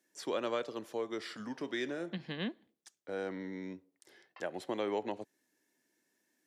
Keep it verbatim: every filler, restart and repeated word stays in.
zu einer weiteren Folge Schluto Bene. Mhm. Ähm, ja, muss man da überhaupt noch was